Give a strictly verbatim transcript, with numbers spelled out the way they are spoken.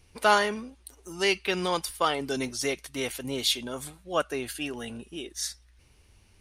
time, they cannot find an exact definition of what a feeling is.